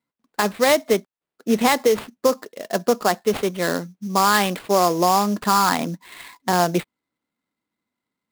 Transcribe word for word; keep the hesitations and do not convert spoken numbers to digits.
I've read that you've had this book, a book like this in your mind for a long time uh, before